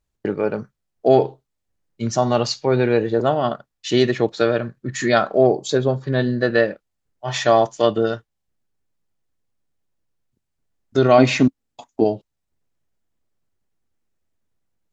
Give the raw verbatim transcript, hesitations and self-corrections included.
Varım. O insanlara spoiler vereceğiz ama şeyi de çok severim. Üçü yani o sezon finalinde de aşağı atladı. The Russian Basketball.